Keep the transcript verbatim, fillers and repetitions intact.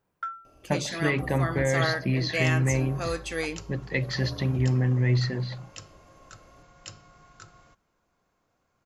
Huxley Piece-your-own performance compares art, and these dance and remains poetry. with existing human races.